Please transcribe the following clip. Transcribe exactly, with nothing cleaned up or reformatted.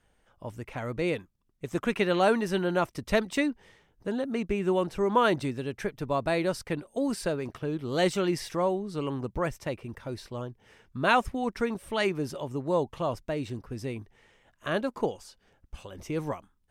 of the Caribbean. If the cricket alone isn't enough to tempt you, then let me be the one to remind you that a trip to Barbados can also include leisurely strolls along the breathtaking coastline, mouth-watering flavours of the world-class Bajan cuisine, and, of course, plenty of rum.